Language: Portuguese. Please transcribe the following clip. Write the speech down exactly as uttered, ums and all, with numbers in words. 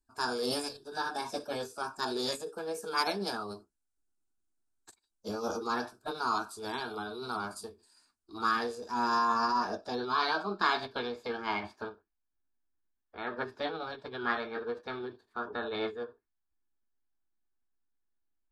Fortaleza, do Nordeste eu conheço Fortaleza e conheço Maranhão. Eu, eu moro aqui pro norte, né? Eu moro no norte. Mas ah, eu tenho maior vontade de conhecer o resto. Eu gostei muito de Maranhão, eu gostei muito de Fortaleza.